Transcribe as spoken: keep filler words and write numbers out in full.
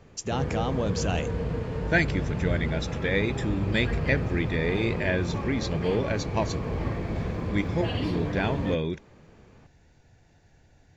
dot com website. Thank you for joining us today to make every day as reasonable as possible. We hope you will download